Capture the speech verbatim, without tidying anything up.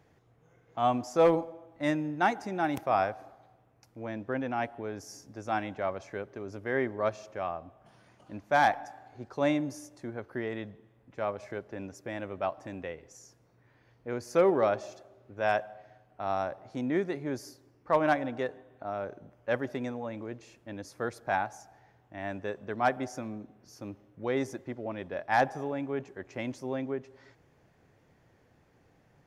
Um, so in nineteen ninety-five, when Brendan Eich was designing JavaScript, it was a very rushed job. In fact, he claims to have created JavaScript in the span of about ten days. It was so rushed that uh, he knew that he was probably not going to get uh, everything in the language in his first pass, and that there might be some, some ways that people wanted to add to the language or change the language.